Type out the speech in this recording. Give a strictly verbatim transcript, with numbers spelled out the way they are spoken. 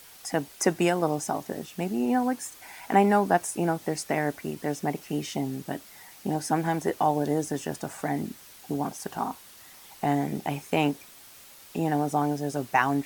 to, to be a little selfish. Maybe, you know, like, and I know that's, you know, there's therapy, there's medication, but, you know, sometimes it, all it is is just a friend who wants to talk. And I think, you know, as long as there's a boundary